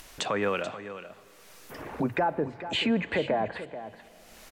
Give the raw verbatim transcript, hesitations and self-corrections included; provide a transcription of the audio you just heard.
Toyota. We've got this huge pickaxe